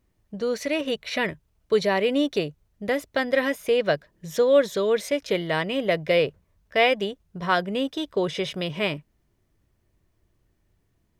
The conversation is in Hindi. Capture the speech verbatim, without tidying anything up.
दूसरे ही क्षण, पुजारिनी के, दस पंद्रह सेवक, ज़ोर ज़ोर से चिल्लाने लग गए, क़ैदी, भागने की कोशिश में हैं